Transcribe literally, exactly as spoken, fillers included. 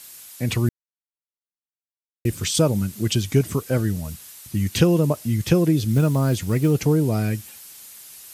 and to receive for settlement, which is good for everyone. The utility, utilities minimize regulatory lag,